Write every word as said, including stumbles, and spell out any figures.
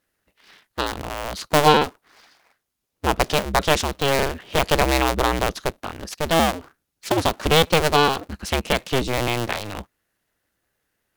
あの、そこが、まあ、バケ、バケーションっていう日焼け止めのブランドを作ったんですけど、そもそもクリエイティブがなんかせんきゅうひゃくきゅうじゅうねんだいの